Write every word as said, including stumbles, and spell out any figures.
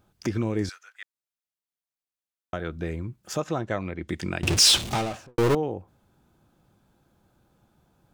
τη γνωρίζετε. Mario Dame. Θα ήθελα να κάνουν repeat οι Nuggets. Αλλά θεωρώ